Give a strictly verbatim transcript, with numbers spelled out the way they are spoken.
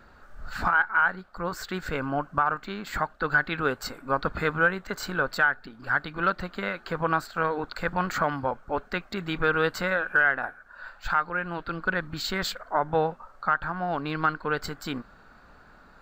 Fiery cross রিফে মোট বারোটি শক্ত ঘাঁটি রয়েছে। গত ফেব্রুয়ারিতে ছিল চারটি। ঘাঁটিগুলো থেকে ক্ষেপণাস্ত্র উৎক্ষেপণ সম্ভব। প্রত্যেকটি দ্বীপে রয়েছে রেডার। সাগরে নতুন করে বিশেষ অবকাঠামো নির্মাণ করেছে চীন।